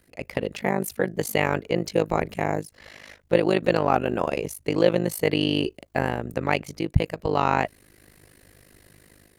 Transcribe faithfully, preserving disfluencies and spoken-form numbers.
I could have transferred the sound into a podcast, but it would have been a lot of noise. They live in the city. Um, the mics do pick up a lot.